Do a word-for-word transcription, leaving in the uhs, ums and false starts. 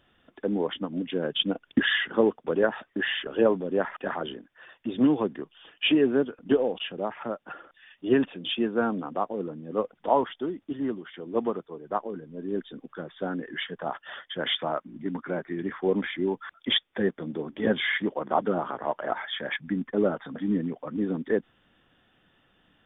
أموشنا مجاجنا إش خلق بريح إش غيال بريح تحاجين يزمنوها جو شيء ذر بأول شراحة يلتن شيء زامنا دعولا يلا دعوشتو إليلوش اللابوراتوري دعولا يلتن وكاسانة إشتاح شاشتا ديمقراطي ريفورم شيو إشتايتن دو جيرش يقعد عداها راقع شاش بنت ألاتن جنين يقعد نظام تيت